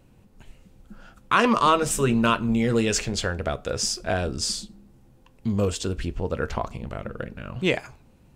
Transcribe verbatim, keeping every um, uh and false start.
I'm honestly not nearly as concerned about this as most of the people that are talking about it right now. Yeah.